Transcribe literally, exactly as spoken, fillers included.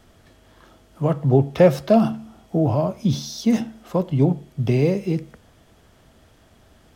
ble borthefta og har ikke fått gjort det i